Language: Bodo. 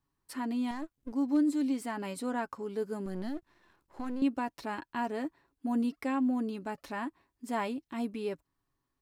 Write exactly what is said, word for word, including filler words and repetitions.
सानैया गुबुन जुलि जानाय जराखौ लोगो मोनो, हनि बाथ्रा आरो मनिका म'नि बाथ्रा, जाय आइ भि एफ।